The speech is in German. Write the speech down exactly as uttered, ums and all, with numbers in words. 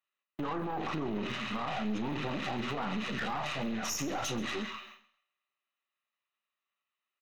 Neumont-Clos war ein Sohn von Antoine, Graf von Mercy-Argenteau.